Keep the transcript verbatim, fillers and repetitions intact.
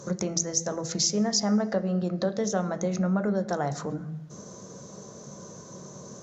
sortints des de l'oficina sembla que vinguin totes del mateix número de telèfon.